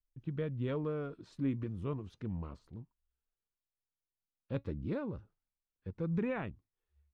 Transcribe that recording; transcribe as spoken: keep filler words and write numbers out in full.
У тебя дело с лейбензоновским маслом. Это дело? Это дрянь.